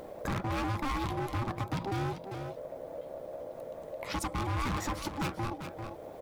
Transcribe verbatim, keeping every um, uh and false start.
ใครจะไปรู้ว่าเขาคิดแบบนั้น